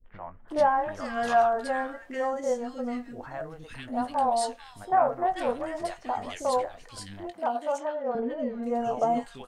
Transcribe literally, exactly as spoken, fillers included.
对啊，就觉得好像优点就不能补。然后，那我但是我就是在享受，就享受它那种邻里之间的关系。